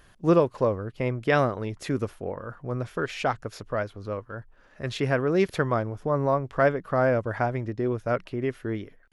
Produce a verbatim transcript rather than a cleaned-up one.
Little Clover came gallantly to the fore when the first shock of surprise was over, and she had relieved her mind with one long private cry over having to do without Katy for a year.